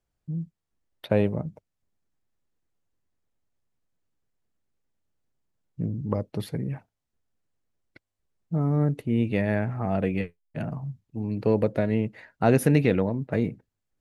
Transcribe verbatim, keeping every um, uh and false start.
हम्म, सही बात। हम्म, बात तो सही है। हाँ ठीक है, हार गया। हम्म, तो पता नहीं, आगे से नहीं खेलूंगा मैं भाई।